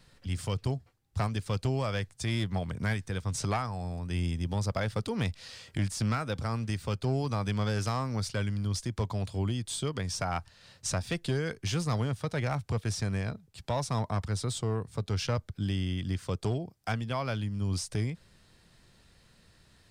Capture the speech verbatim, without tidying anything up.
les photos. Prendre des photos avec, tu sais, bon, maintenant, les téléphones cellulaires ont des, des bons appareils photo, mais ultimement, de prendre des photos dans des mauvais angles, où la luminosité n'est pas contrôlée et tout ça, ben ça, ça fait que juste d'envoyer un photographe professionnel qui passe en, après ça sur Photoshop les, les photos, améliore la luminosité,